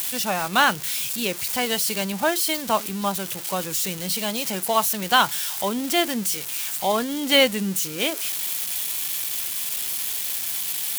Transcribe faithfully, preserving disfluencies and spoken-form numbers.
주셔야만 이 에피타이저 시간이 훨씬 더 입맛을 돋궈줄 수 있는 시간이 될 것 같습니다. 언제든지 언제든지